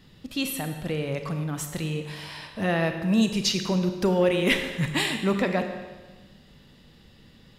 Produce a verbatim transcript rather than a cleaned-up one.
Sempre con i nostri eh, mitici conduttori Luca Gattari